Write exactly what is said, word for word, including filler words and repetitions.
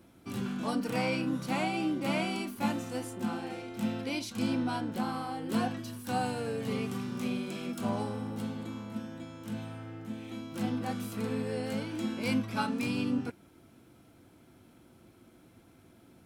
Und regnet heen die Fensters neid, dich gießt man da löbt völlig niveau. Wenn das Feuer in Kamin